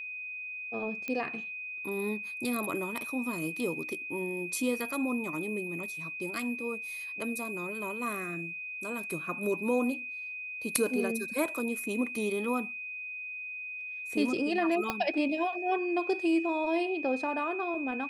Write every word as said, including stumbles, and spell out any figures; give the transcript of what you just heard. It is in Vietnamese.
Ờ, Thi lại. Ừm, nhưng mà bọn nó lại không phải cái kiểu của thị, ừm, chia ra các môn nhỏ như mình mà nó chỉ học tiếng Anh thôi. Đâm ra nó nó là nó là kiểu học một môn ý. Thì trượt thì là trượt Ừ. hết, coi như phí một kỳ đấy luôn. Phí Thì một chị kỳ nghĩ là học nếu như luôn. vậy thì nó nó nó cứ thi thôi, rồi sau đó nó mà nó